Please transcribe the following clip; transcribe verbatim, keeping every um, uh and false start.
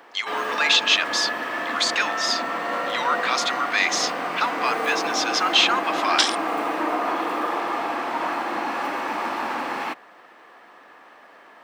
Your relationships, your skills, your customer base. How about businesses on Shopify?